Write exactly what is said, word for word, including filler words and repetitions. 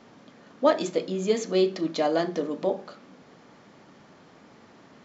what is the easiest way to Jalan Terubok